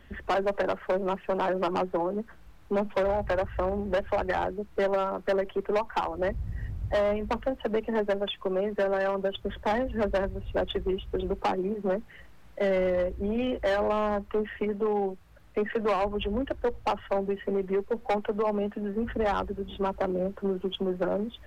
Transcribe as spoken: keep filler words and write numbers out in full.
principais operações nacionais na Amazônia, não foi uma operação deflagrada pela, pela equipe local, né? É importante saber que a Reserva Chico Mendes, ela é uma das principais reservas extrativistas do país, né? É, e ela tem sido, tem sido alvo de muita preocupação do I C M Bio por conta do aumento desenfreado do desmatamento nos últimos anos.